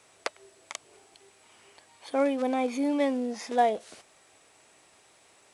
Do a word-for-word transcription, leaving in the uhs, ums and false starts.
Sorry, when I zoom in, it's like